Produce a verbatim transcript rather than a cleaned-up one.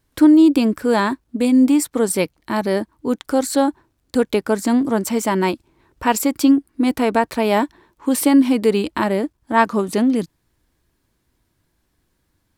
धुननि देंखोआ बेन्डिज प्र'जेक्ट आरो उत्कर्ष धोतेकरजों रनसायजानाय, फारसेथिं मेथाइ बाथ्राया हुसेन हैदरी आरो राघवजों लिरजानाय।